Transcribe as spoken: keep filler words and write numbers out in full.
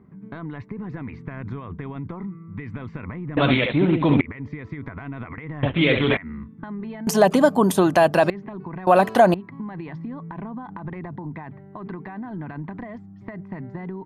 Amb les teves amistats o el teu entorn, des del Servei de Mediació i Convivència Ciutadana d'Abrera, t'hi ajudem. Envia'ns la teva consulta a través del correu electrònic mediació arroba abrera punt cat o trucant al noranta-tres set cents